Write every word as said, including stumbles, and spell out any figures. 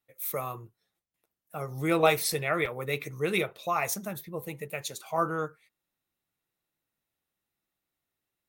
from a real life scenario where they could really apply. Sometimes people think that that's just harder.